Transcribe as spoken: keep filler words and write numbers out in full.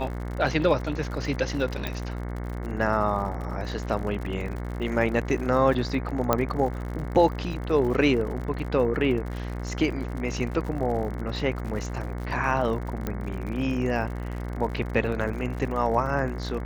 haciendo bastantes cositas, siéndote honesto. No, eso está muy bien. Imagínate, no, yo estoy como mami como un poquito aburrido, un poquito aburrido. Es que me siento como, no sé, como estancado, como en mi vida, como que personalmente no avanzo.